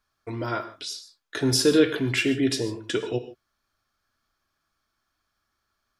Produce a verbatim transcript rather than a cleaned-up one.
maps, consider contributing to